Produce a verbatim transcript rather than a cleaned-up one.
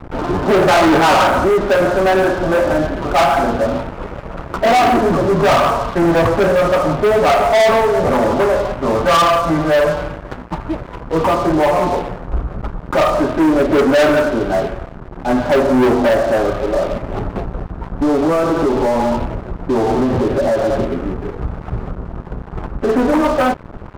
Because now you have this tremendous commitment to professionalism, and also to the job, so you know, something big like calling, or work, or job, you know, or something more humble, such as being a good learner to mate, and taking your fair share of the load. Your word is your bond, your commitment to everything that you do. Because all of that